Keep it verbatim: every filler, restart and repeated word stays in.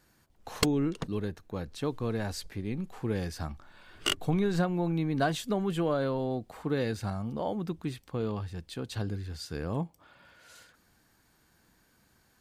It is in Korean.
쿨 노래 듣고 왔죠. 거래 아스피린 쿨의 애상. 공일삼공님이 날씨 너무 좋아요. 쿨의 애상 너무 듣고 싶어요 하셨죠. 잘 들으셨어요.